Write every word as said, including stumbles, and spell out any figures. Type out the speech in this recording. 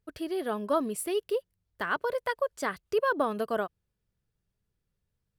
ଆଙ୍ଗୁଠିରେ ରଙ୍ଗ ମିଶେଇକି ତା'ପରେ ତାକୁ ଚାଟିବା ବନ୍ଦ କର ।